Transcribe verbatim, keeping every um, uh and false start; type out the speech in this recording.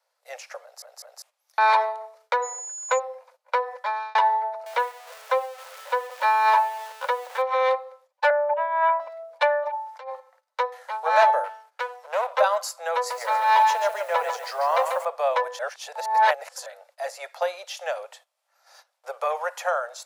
instruments. Remember, no bounced notes here. Each and every note is drawn from a bow, which is as you play each note, the bow returns